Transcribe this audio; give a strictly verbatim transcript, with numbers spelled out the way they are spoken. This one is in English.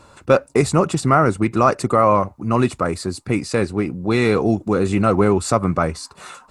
But it's not just Mariners. We'd like to grow our knowledge base. As Pete says, we, we're all, as you know, we're all Southern based.